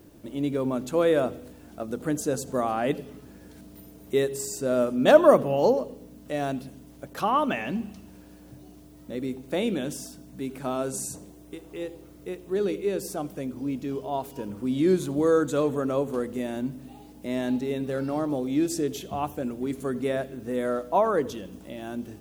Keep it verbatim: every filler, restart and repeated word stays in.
Inigo Montoya of The Princess Bride. It's uh, memorable and common, maybe famous, because it, it it really is something we do often. We use words over and over again, and in their normal usage, often we forget their origin and